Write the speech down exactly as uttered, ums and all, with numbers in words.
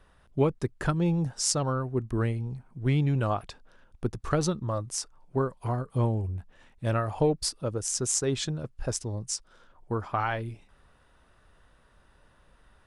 What the coming summer would bring, we knew not, but the present months were our own, and our hopes of a cessation of pestilence were high.